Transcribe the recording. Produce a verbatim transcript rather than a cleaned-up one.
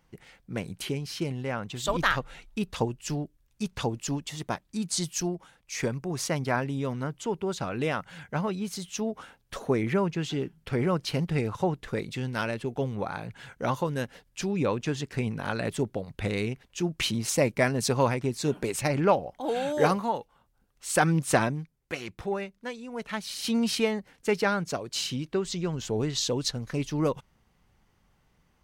每天限量就是一头一头猪。一头猪就是把一只猪全部善加利用呢，做多少量，然后一只猪腿肉就是腿肉前腿后腿就是拿来做贡丸，然后呢猪油就是可以拿来做崩皮，猪皮晒干了之后还可以做白菜肉、哦、然后三斩北坡，那因为它新鲜，再加上早期都是用所谓熟成黑猪肉，